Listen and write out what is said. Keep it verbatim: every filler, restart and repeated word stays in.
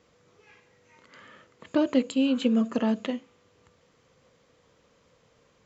кто такие демократы